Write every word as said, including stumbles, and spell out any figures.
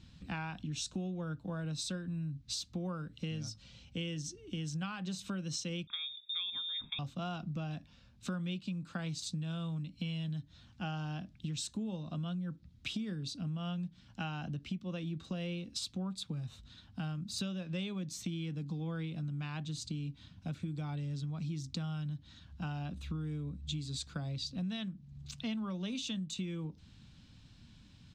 at your schoolwork or at a certain sport is yeah. is is not just for the sake of up, but for making Christ known in uh, your school, among your peers, among uh, the people that you play sports with, um, so that they would see the glory and the majesty of who God is and what he's done uh, through Jesus Christ. And then in relation to